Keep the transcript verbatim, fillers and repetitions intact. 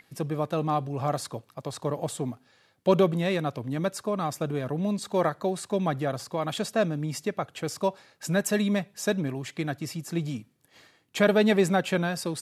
Víc obyvatel má Bulharsko, a to skoro osm. Podobně je na tom Německo, následuje Rumunsko, Rakousko, Maďarsko a na šestém místě pak Česko s necelými sedmi lůžky na tisíc lidí. Červeně vyznačené jsou